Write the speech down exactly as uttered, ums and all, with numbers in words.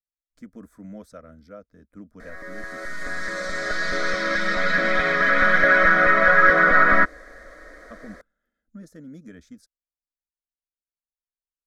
chipuri frumos aranjate, trupuri atletice. Acum, nu este nimic greșit